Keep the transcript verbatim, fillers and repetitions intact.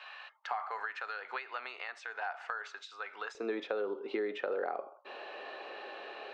talk over each other. Like, wait, let me answer that first. It's just like listen to each other, hear each other out.